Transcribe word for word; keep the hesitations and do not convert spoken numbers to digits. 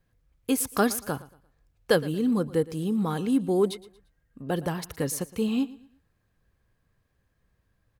اس قرض کا طویل مدتی مالی بوجھ برداشت کر سکتے ہیں؟